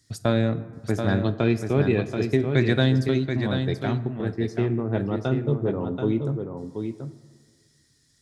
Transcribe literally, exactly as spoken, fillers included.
Hasta, pues me han contado historias. Es que pues yo también soy como de campo, por así decirlo, o sea, no tanto, pero un poquito.